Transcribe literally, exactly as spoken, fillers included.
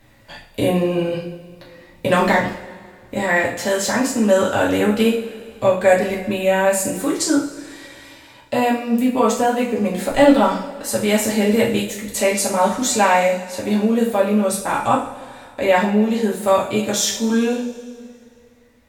en, en omgang. Jeg har taget chancen med at lave det og gøre det lidt mere sådan fuldtid. Øhm, vi bor stadigvæk ved mine forældre, så vi er så heldige, at vi ikke skal betale så meget husleje, så vi har mulighed for lige nu at spare op, og jeg har mulighed for ikke at skulle